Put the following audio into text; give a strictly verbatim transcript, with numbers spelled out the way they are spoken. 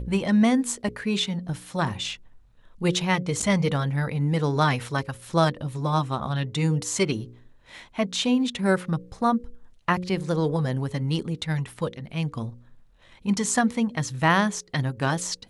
The immense accretion of flesh, which had descended on her in middle life like a flood of lava on a doomed city, had changed her from a plump, active little woman with a neatly turned foot and ankle into something as vast and august